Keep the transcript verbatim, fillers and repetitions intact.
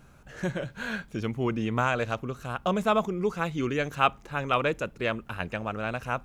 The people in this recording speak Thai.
สีชมพูดีมากเลยครับคุณลูกค้าเออไม่ทราบว่าคุณลูกค้าหิวหรือยังครับทางเราได้จัดเตรียมอาหารกลางวันไว้แล้วนะครับ